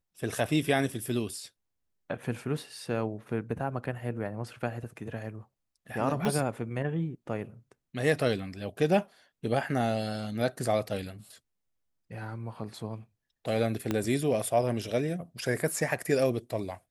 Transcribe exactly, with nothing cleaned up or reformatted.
في الخفيف يعني في الفلوس. في الفلوس وفي البتاع مكان حلو، يعني مصر فيها حتت كتيرة حلوة. هي احنا أقرب بص، حاجة في دماغي تايلاند. ما هي تايلاند لو كده، يبقى احنا نركز على تايلاند. يا عم خلصان. تايلاند في اللذيذ، واسعارها مش غاليه، وشركات سياحه كتير قوي بتطلع.